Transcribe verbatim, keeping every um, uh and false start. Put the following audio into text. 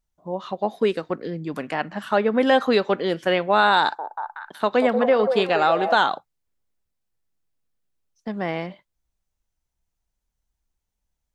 เพราะว่าเขาก็คุยกับคนอื่นอยู่เหมือนกันถ้าเขายังไม่เลิกคุยกับคนอื่นแสดงว่าเขาก็ยังไม่ได้โอเคกับเราหรือเปล่าใช่ไหม